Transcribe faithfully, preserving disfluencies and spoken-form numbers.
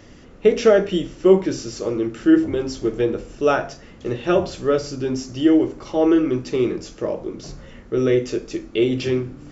H I P focuses on improvements within the flat and helps residents deal with common maintenance problems related to aging,